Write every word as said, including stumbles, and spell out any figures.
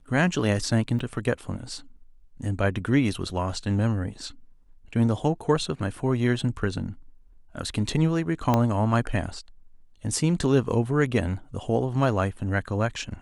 Gradually I sank into forgetfulness, and by degrees was lost in memories. During the whole course of my four years in prison, I was continually recalling all my past, and seemed to live over again the whole of my life in recollection.